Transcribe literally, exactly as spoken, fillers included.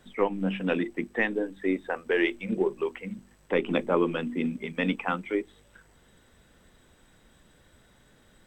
strong nationalistic tendencies and very inward-looking, taking a government in, in many countries.